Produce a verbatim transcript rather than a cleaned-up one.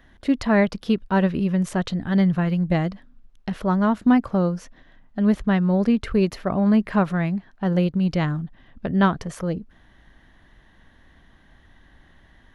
Too tired to keep out of even such an uninviting bed, I flung off my clothes, and with my moldy tweeds for only covering, I laid me down, but not to sleep.